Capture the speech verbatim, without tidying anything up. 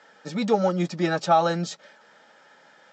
Because we don't want you to be in a challenge